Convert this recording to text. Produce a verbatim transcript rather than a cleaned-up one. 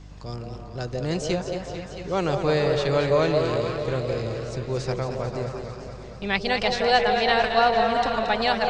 con la tenencia. Y bueno, después llegó el gol y creo que se pudo cerrar un partido. Me imagino que ayuda también haber jugado con muchos compañeros de